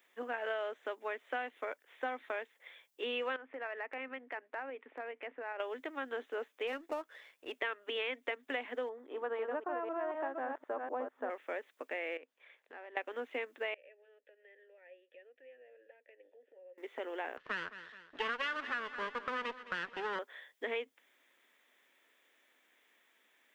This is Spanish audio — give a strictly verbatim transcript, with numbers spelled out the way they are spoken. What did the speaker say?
jugado Subway Surfer, Surfers y bueno, sí, la verdad que a mí me encantaba y tú sabes que eso era lo último en nuestros tiempos y también Temple Run y bueno, yo creo que voy a descargar Subway Surfers porque la verdad que uno siempre es bueno tenerlo ahí. Yo no tenía de verdad que ningún juego en mi celular, o sea, yo no había bajado todo con todo el espacio, no sé